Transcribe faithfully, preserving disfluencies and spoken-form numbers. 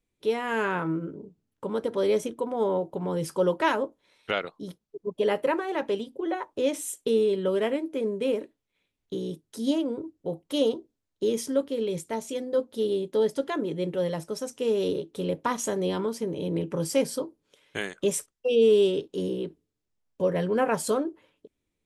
queda, mm, ¿cómo te podría decir? Como, como descolocado. Claro. Y como que la trama de la película es eh, lograr entender eh, quién o qué es lo que le está haciendo que todo esto cambie. Dentro de las cosas que, que le pasan, digamos, en, en el proceso, Eh, es que eh, por alguna razón